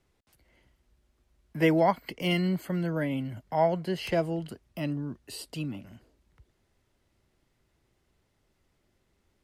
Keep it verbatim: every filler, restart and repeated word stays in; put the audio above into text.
They walked in from the rain, all dishevelled and steaming.